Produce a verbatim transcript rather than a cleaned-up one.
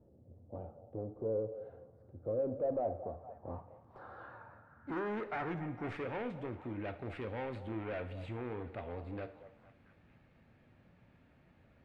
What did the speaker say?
Voilà, donc euh, c'est quand même pas mal, quoi. Voilà. Et arrive une conférence, donc la conférence de la vision par ordinateur.